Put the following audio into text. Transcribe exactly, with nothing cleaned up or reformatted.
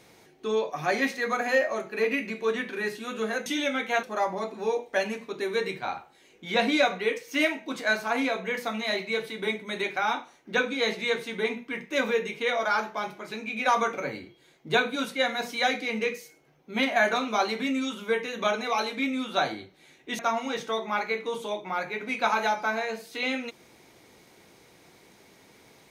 तो highest ever है और क्रेडिट डिपॉजिट रेशियो जो है, इसीलिए मैं क्या थोड़ा बहुत वो पैनिक होते हुए दिखा। यही अपडेट सेम कुछ ऐसा ही अपडेट हमने एचडीएफसी बैंक में देखा, जबकि एचडीएफसी बैंक पिटते हुए दिखे और आज पांच परसेंट की गिरावट रही, जबकि उसके एमएससीआई के इंडेक्स में एड ऑन वाली भी न्यूज, वेटेज बढ़ने वाली भी न्यूज आई। इसका हूं स्टॉक मार्केट को शॉक मार्केट भी कहा जाता है। सेम